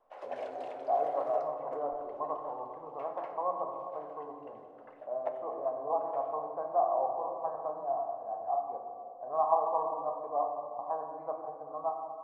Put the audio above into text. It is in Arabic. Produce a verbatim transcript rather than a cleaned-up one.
ان انا احاول اطور من نفسي بقى في حاجه جديده، بحيث ان انا